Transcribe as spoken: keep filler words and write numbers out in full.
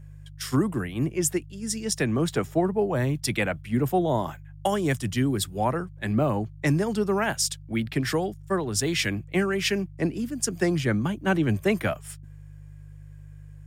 TruGreen is the easiest and most affordable way to get a beautiful lawn. All you have to do is water and mow, and they'll do the rest. Weed control, fertilization, aeration, and even some things you might not even think of.